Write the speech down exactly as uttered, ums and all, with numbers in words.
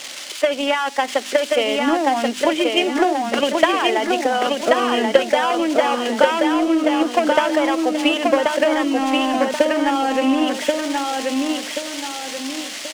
seria ca să plece, nu, pur și simplu brutal, adică dădeau unde apucau, nu conta că era copil, bătrân, copil, bătrân, mic, mic.